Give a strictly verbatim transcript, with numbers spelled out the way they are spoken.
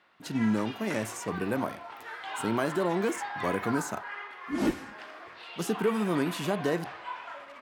a gente não conhece sobre a Alemanha. Sem mais delongas, bora começar. Você provavelmente já deve